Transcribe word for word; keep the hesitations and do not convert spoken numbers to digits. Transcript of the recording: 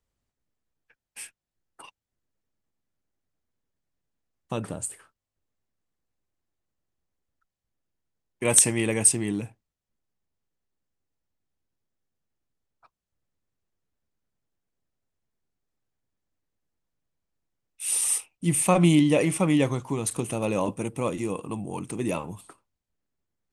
Fantastico. Grazie mille, grazie mille. In famiglia, in famiglia qualcuno ascoltava le opere, però io non molto, vediamo.